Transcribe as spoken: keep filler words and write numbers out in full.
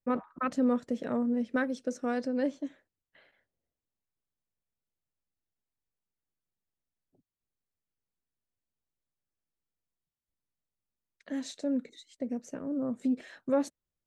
Mat- Mathe mochte ich auch nicht. Mag ich bis heute nicht. Ah, stimmt, Geschichte gab es ja auch noch. Wie, was?